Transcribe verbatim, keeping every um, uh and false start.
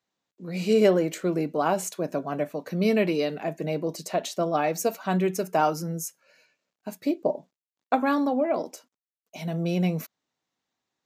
really, truly blessed with a wonderful community, and I've been able to touch the lives of hundreds of thousands of people around the world in a meaningful